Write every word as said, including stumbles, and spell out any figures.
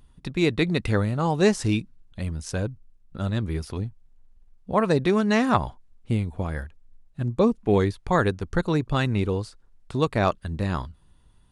To be a dignitary in all this heat, Amos said, unenviously. What are they doing now? He inquired, and both boys parted the prickly pine needles to look out and down.